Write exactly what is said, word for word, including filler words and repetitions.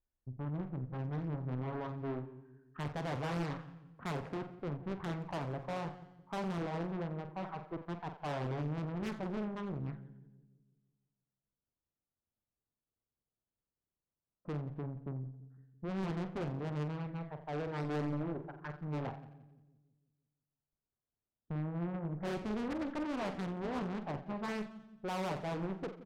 ตอนนี้สนใจมากเลยเดี๋ยวเราลองดูอาจจะแบบว่าถ่ายคลิปสิ่งที่ทำก่อนแล้วก็ค่อยมาร้อยเรียงแล้วก็เอาคลิปมาตัดต่ออะไรเงี้ยมันน่าจะยิ่งได้อยู่นะจริงจริงจริงยิ่งมาให้เก่งด้วยนะน่าจะใช้เวลาเรียนรู้อยู่สักพักนึงแหละอืมเคยจริงๆมันก็มีอะไรทำเยอะนะแต่แค่ว่าเราอาจจะรู้สึก